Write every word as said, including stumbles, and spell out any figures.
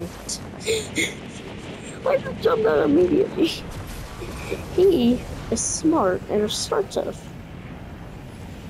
Why not jump out immediately? He is smart and assertive.